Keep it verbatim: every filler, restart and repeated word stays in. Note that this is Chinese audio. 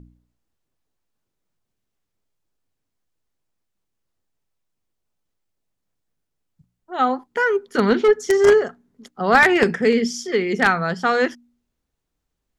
哦，但怎么说，其实偶尔也可以试一下吧，稍微